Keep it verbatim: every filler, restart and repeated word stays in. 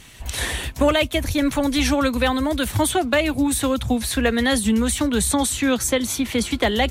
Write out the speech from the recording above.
Pour la quatrième fois en dix jours, le gouvernement de François Bayrou se retrouve sous la menace d'une motion de censure. Celle-ci fait suite à l'acte